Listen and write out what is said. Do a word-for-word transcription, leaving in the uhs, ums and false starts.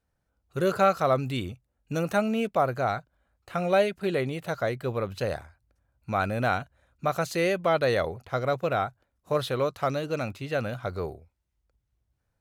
रोखा खालाम दि नोंथांनि पार्कआ थांलाय-फैलायनि थाखाय गोब्राब जाया, मानोना माखासे बादायाव थाग्राफोरा हरसेल' थानो गोनांथि जानो हागौ।